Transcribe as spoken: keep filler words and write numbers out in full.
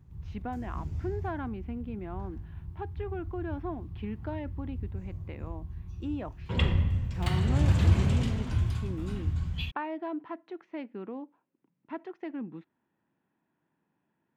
집안에 아픈 사람이 생기면 팥죽을 끓여서 길가에 뿌리기도 했대요. 이 역시 병을 옮기는 귀신이 빨간 팥죽색으로 팥죽색을 무